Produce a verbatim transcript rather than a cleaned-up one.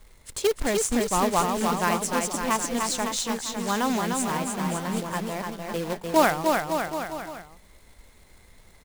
Two persons while walking the guide supposed to pass an obstruction, one on one side and one on the other, they will quarrel.